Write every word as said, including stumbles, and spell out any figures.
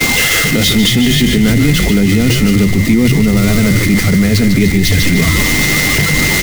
Les sancions disciplinàries, col·legials, són executives una vegada han adquirit fermesa en via administrativa.